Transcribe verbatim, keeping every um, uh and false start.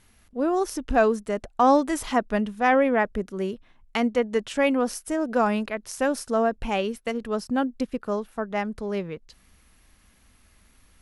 We will suppose that all this happened very rapidly and that the train was still going at so slow a pace that it was not difficult for them to leave it.